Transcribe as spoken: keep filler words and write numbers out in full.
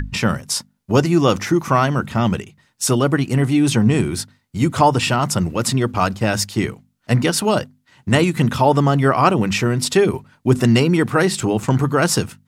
Insurance. Whether you love true crime or comedy, celebrity interviews or news, you call the shots on what's in your podcast queue. And guess what? Now you can call them on your auto insurance too with the Name Your Price tool from Progressive.